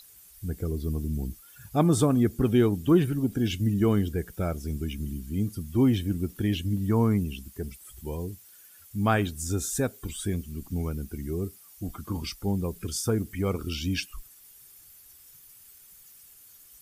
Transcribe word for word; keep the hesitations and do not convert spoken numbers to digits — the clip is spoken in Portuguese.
naquela zona do mundo. A Amazónia perdeu dois vírgula três milhões de hectares em dois mil e vinte, dois vírgula três milhões de campos de futebol, mais dezassete por cento do que no ano anterior, o que corresponde ao terceiro pior registro